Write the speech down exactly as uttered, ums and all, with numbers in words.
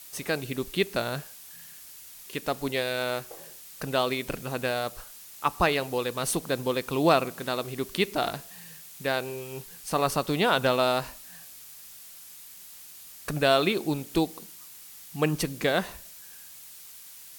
Jika di hidup kita, kita punya kendali terhadap apa yang boleh masuk dan boleh keluar ke dalam hidup kita. Dan salah satunya adalah kendali untuk mencegah